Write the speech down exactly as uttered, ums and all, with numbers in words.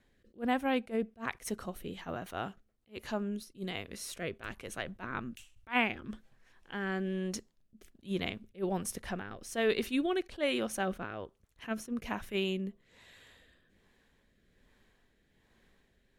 Whenever I go back to coffee, however, it comes, you know, straight back. It's like bam, bam. And, you know, it wants to come out. So if you want to clear yourself out, have some caffeine.